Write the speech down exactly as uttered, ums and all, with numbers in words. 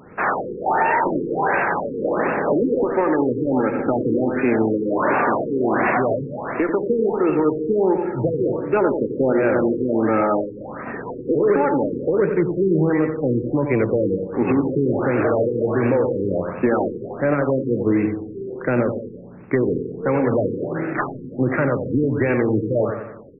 Performing the genre itself and watching your performances were so delicate for you, and uh, what was between Hamlet and Smoking the Bandit? These two things that I would do most of the Yeah. And I went with the kind of skating. I went with that. We kind of real jamming stuff.